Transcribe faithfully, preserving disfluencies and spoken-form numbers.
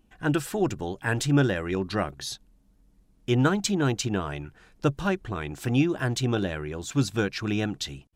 and affordable anti-malarial drugs. In nineteen ninety-nine, the pipeline for new anti-malarials was virtually empty.